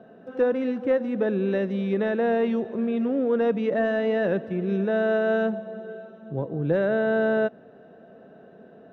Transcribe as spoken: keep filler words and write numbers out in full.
يفتري الكذب الذين لا يؤمنون بآيات الله وأولئك